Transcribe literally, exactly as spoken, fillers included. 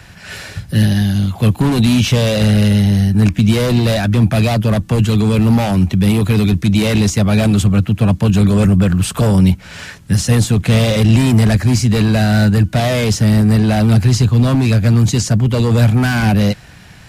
Eh, qualcuno dice eh, nel P D L abbiamo pagato l'appoggio al governo Monti. Beh, io credo che il P D L stia pagando soprattutto l'appoggio al governo Berlusconi, nel senso che è lì nella crisi del, del paese, nella una crisi economica che non si è saputa governare.